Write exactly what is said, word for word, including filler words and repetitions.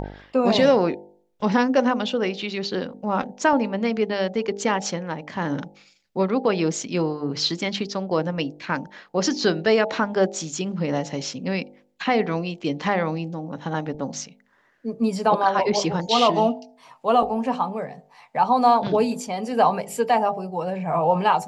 我觉得对，我我刚刚跟他们说的一句就是，哇，照你们那边的那个价钱来看啊，我如果有时有时间去中国那么一趟，我是准备要胖个几斤回来才行，因为太容易点，太容易弄了，他那边东西。你你知道吗？我我我我看他又喜欢吃，我老公，我老公是韩国人。然后呢，我嗯以前最早每次带他回国的时候，我们俩